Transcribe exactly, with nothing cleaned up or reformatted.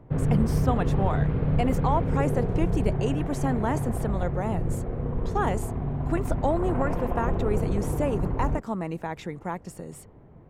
and so much more. And is all priced at fifty to eighty percent less than similar brands. Plus, Quince only works with factories that use safe and ethical manufacturing practices.